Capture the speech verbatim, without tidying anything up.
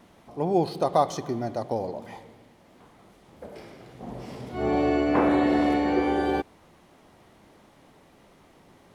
Luvusta kaksikymmentäkolme.